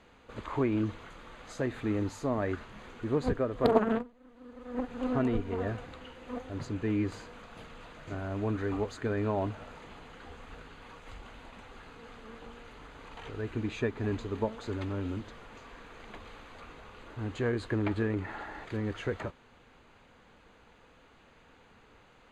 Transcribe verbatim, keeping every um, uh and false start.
the queen safely inside. We've also got a bunch of honey here and some bees uh, wondering what's going on. But they can be shaken into the box in a moment. Uh, Joe's going to be doing doing a trick up.